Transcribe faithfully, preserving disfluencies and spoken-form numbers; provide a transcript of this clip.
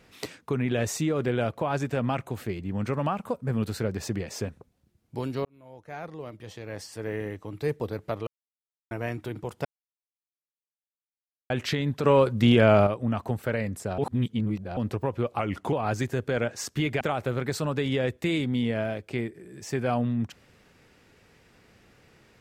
con il C E O del Coasit, Marco Fedi. Buongiorno Marco, benvenuto su Radio S B S. Buongiorno Carlo, è un piacere essere con te e poter parlare di un evento importante. Al centro di uh, una conferenza incontro proprio al Coasit per spiegare, perché sono dei uh, temi uh, che se da un